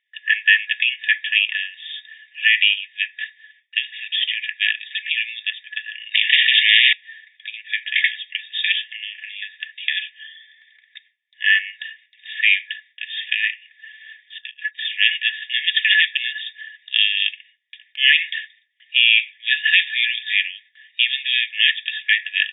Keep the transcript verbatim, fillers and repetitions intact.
and then the bean factory is ready with the substituted values. Let me remove this because I'm not sure the bean factory is processed. I'm not going to use that here. And saved this file. So let's run this. Now what's going to happen is uh, point A will have zero, zero, even though I've not specified the value.